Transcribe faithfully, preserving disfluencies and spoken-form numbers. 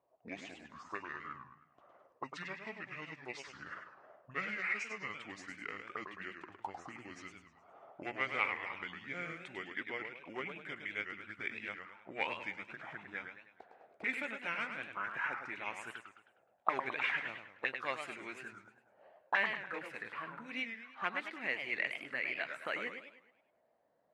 وصلوا بالثمانين. انطلاقا من هذا التصحيح، ما هي حسنات وسيئات أدوية إنقاص الوزن؟ وماذا عن العمليات والإبر والمكملات الغذائية وأنظمة الحمية؟ كيف نتعامل مع تحدي العصر؟ أو بالأحرى إنقاص الوزن؟ أنا كوثر الحنبوري حملت هذه الأسئلة إلى أخصائية